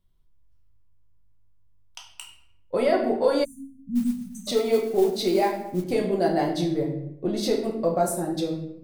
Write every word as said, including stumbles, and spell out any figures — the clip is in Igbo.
Onye bụ onye isi onye kwuo uche ya nke mbụ na Naịjirịa? Olusegun Obasanjo.